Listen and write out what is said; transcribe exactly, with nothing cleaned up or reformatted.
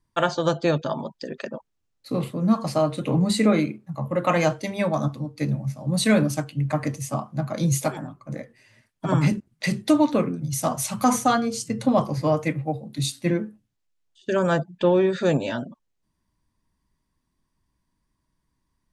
から育てようとは思ってるけど。そうそう、なんかさ、ちょっと面白い、なんかこれからやってみようかなと思ってるのがさ、面白いのさっき見かけてさ、なんかインスタかなんかで、なんかペ、うん。ペットボトルにさ、逆さにしてトマト育てる方法って知ってる？知らない。どういうふうにやるの？